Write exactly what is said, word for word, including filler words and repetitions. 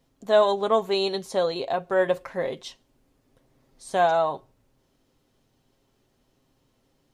though a little vain and silly, a bird of courage. So